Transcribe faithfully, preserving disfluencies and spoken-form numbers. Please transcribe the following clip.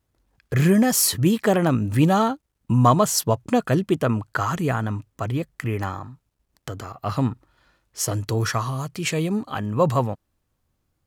ऋणस्वीकरणं विना मम स्वप्नकल्पितं कार्यानम् पर्यक्रीणाम् तदा अहं सन्तोषातिशयम् अन्वभवम्।